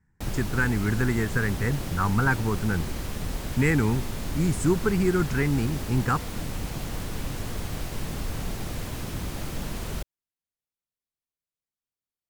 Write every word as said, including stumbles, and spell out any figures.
చిత్రాన్ని విడుదల చేశారంటే నమ్మలేకపోతున్నాను. నేను ఈ సూపర్ హీరో ట్రెండ్ని ఇంకా